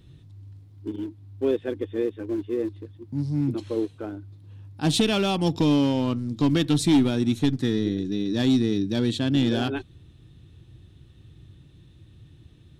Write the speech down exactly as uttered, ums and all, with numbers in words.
y puede ser que se dé esa coincidencia, ¿sí? Uh-huh. No fue buscada. Ayer hablábamos con, con Beto Silva, dirigente de, de, de ahí de, de Avellaneda.